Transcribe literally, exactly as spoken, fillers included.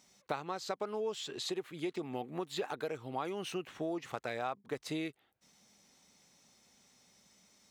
طہماسپن اوس صرف یتہِ موٚنگمُت زِ اگر ہمایوں سُنٛد فوج فتح یاب گژھِ۔